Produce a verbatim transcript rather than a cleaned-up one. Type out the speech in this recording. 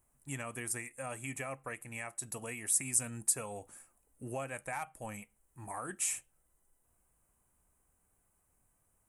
you know, there's a, a huge outbreak and you have to delay your season till what at that point, March?